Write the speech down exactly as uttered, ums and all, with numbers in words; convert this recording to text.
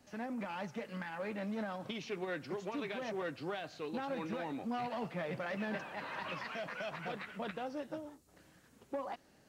And them guys getting married, and you know. He should wear a dress. One of the guys should wear a dress so it looks more normal. Well, okay, but I meant. but, but does it though? Well.